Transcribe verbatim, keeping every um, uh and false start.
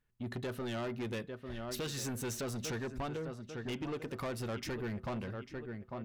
You could definitely argue that, definitely argue especially that, since this doesn't trigger plunder, doesn't trigger maybe plunder, look at the cards that are triggering plunder. Are triggering plunder.